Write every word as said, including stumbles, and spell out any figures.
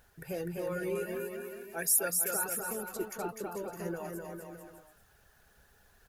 Pandorian are subtropical to tropical and off.